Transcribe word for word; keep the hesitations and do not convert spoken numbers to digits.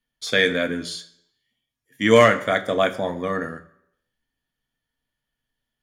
say that is, if you are in fact a lifelong learner,